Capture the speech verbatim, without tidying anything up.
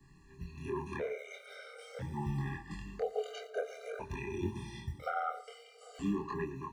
non ho cittadini europei, ma io credo